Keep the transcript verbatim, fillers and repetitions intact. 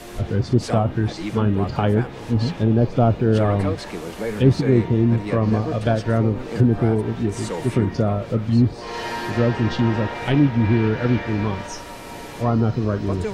Doctor switched doctors when he retired, mm-hmm. and the next doctor um, basically came from a, a background of chemical, you know, different uh, abuse, drugs, and she was like, "I need you here every three months, or I'm not going to write you."